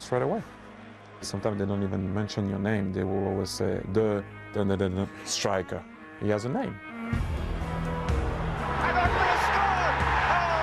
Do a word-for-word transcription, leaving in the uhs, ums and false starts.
right away. Sometimes they don't even mention your name. They will always say, the, the, the, the, the striker. He has a name.